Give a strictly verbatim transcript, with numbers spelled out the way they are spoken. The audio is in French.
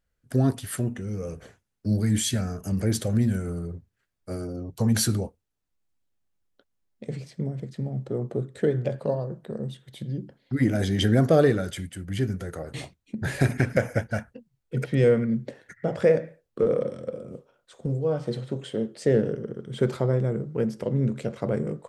points qui font que euh, on réussit un, un brainstorming euh, euh, comme il se doit. Effectivement, effectivement, on peut, on peut que être d'accord avec euh, ce que tu dis. Oui, là, j'ai j'ai bien parlé, là, tu, tu es obligé d'être d'accord avec moi. Et puis, euh, après, euh, ce qu'on voit, c'est surtout que ce, tu sais, euh, ce travail-là, le brainstorming, donc qui est un travail euh,